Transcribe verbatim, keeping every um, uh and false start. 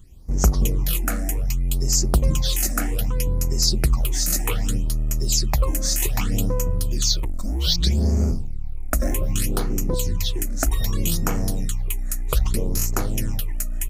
It's a ghost town. It's a ghost town. It's a ghost town. It's a ghost town. That means the chicks closed now. It's closed down.